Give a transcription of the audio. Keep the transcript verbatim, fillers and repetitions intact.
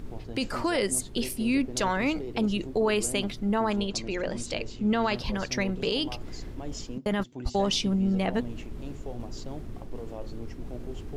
Because if you don't, and you always think, no, I need to be realistic, no, I cannot dream big, then of course you'll never